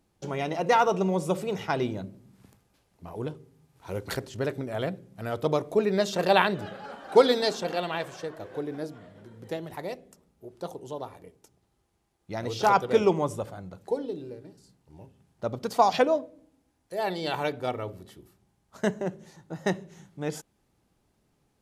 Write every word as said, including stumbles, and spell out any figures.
يعني قد ايه عدد الموظفين حاليا؟ معقوله؟ حضرتك ما خدتش بالك من الاعلان؟ انا يعتبر كل الناس شغاله عندي، كل الناس شغاله معايا في الشركه، كل الناس بتعمل حاجات وبتاخد قصادها حاجات. يعني الشعب كله موظف عندك؟ كل الناس. طب بتدفعوا حلو؟ يعني حضرتك جرب وبتشوف. ماشي.